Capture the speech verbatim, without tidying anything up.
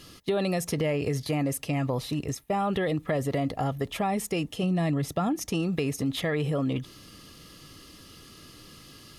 Joining us today is Janice Campbell. She is founder and president of the Tri-State Canine Response Team based in Cherry Hill, New Jersey.